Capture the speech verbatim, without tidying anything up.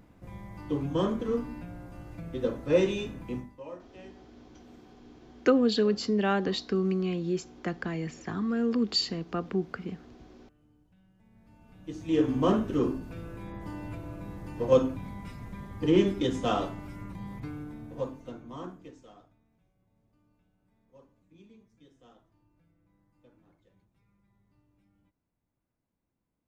तो मंत्र is a very important. Тоже очень рада, что у меня есть такая самая лучшая по букве. इसलिए मंत्र बहुत प्रेम के साथ, बहुत सम्मान के साथ, बहुत फीलिंग्स के साथ करना चाहिए.